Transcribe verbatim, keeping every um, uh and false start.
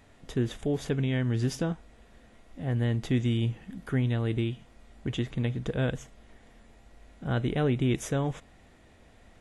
to this four hundred seventy ohm resistor, and then to the green L E D which is connected to earth. Uh, the L E D itself